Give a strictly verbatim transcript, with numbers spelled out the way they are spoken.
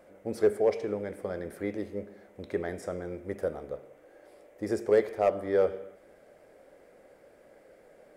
unsere Vorstellungen von einem friedlichen und gemeinsamen Miteinander. Dieses Projekt haben wir